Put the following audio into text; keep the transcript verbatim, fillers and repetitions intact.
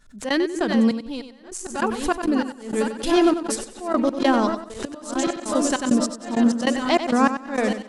Then suddenly, about five minutes later, came a most horrible yell, the most dreadful sound that ever I heard.